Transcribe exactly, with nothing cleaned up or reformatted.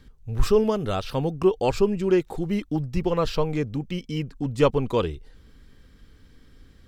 মুসলমানরা সমগ্র অসম জুড়ে খুবই উদ্দীপনার সঙ্গে দুটি ঈদ উদযাপন করে।